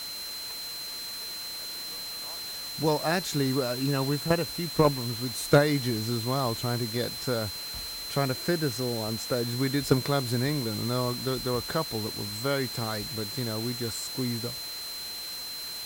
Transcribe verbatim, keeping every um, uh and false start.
Well, actually, uh, you know, we've had a few problems with stages as well, trying to get, uh, trying to fit us all on stages. We did some clubs in England, and there were, there, there were a couple that were very tight, but, you know, we just squeezed up